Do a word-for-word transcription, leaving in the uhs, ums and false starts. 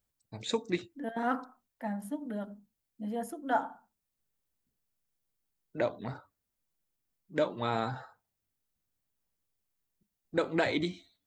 Cảm xúc đi. Được, cảm xúc được. Được chưa? Xúc động. Động à? Động à? Động đậy đi.